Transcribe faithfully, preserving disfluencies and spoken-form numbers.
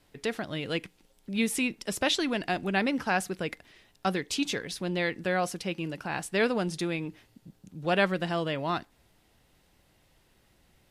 it differently. Like you see, especially when uh, when I'm in class with like other teachers, when they're they're also taking the class, they're the ones doing whatever the hell they want.